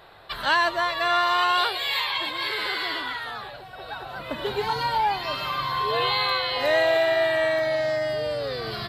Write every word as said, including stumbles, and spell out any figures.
Asa ka? Gimana?